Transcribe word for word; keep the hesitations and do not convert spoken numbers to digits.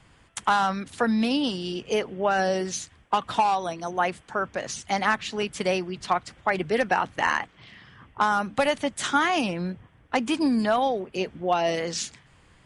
um, for me, it was a calling, a life purpose. And actually today we talked quite a bit about that. Um, but at the time, I didn't know it was